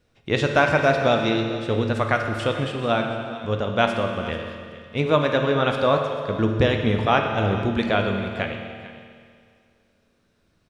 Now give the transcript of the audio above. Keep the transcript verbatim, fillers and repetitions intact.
יש אתר חדש באוויר, שירות הפקת חופשות משודרג, ועוד הרבה הפתעות בדרך. אם כבר מדברים על הפתעות, קבלו פרק מיוחד על הרפובליקה הדומיניקנית.